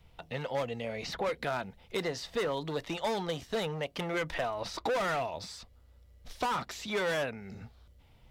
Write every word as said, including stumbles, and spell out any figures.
An ordinary squirt gun. It is filled with the only thing that can repel squirrels. Fox urine.